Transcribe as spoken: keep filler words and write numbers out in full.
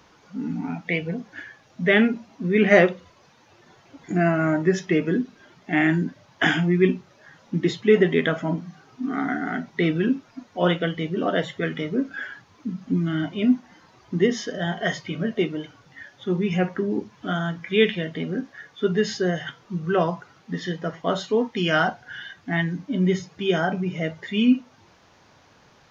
uh, table. Then we will have uh, this table, and we will display the data from uh, table, Oracle table or S Q L table uh, in this uh, H T M L table. So we have to uh, create here table. So this uh, block, this is the first row, T R, and in this T R we have three